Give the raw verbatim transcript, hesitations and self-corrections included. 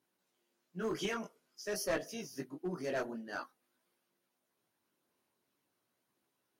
Nugi tasertit deg ugraw-nneɣ.